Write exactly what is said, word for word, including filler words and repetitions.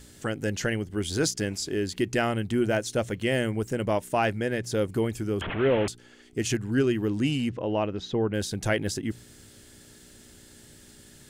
different than training with resistance is get down and do that stuff again within about five minutes of going through those drills. It should really relieve a lot of the soreness and tightness that you